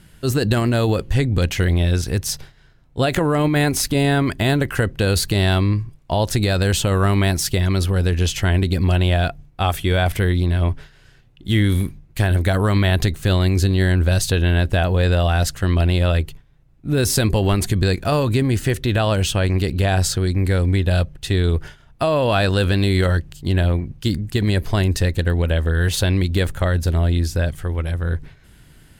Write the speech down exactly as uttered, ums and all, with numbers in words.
Those that don't know what pig butchering is, it's like a romance scam and a crypto scam all together. So a romance scam is where they're just trying to get money out, off you after, you know, you've kind of got romantic feelings and you're invested in it that way. They'll ask for money. Like the simple ones could be like, oh, give me fifty dollars so I can get gas so we can go meet up, to, oh, I live in New York, you know, g- give me a plane ticket or whatever, or send me gift cards and I'll use that for whatever.